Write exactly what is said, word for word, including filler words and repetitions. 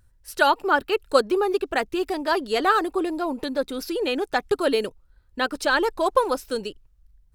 Stock market కొద్దిమందికి ప్రత్యేకంగా ఎలా అనుకూలంగా ఉంటుందో చూసి నేను తట్టుకోలేను. నాకు చాలా కోపం వస్తుంది.